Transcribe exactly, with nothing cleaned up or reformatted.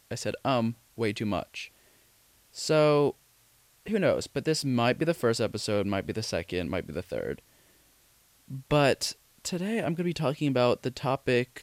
I said, um, way too much. So, who knows? But this might be the first episode, might be the second, might be the third. But today I'm going to be talking about the topic